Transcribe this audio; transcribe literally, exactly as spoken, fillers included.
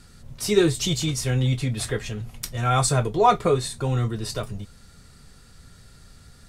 See those cheat sheets are in the YouTube description. And I also have a blog post going over this stuff in detail.